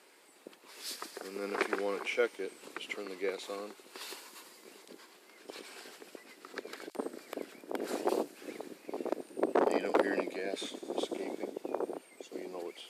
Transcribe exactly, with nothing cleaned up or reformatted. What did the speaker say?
And then if you want to check it, just turn the gas on. You don't hear any gas escaping, so you know it's